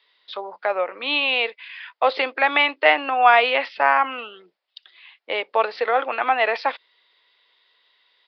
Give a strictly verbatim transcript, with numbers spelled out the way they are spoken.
o busca dormir, o simplemente no hay esa, mm, eh, por decirlo de alguna manera, esa